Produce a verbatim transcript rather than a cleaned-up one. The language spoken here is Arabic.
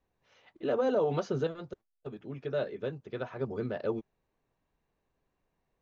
الا بقى لو مثلا زي ما انت بتقول كده ايفنت كده حاجه مهمه قوي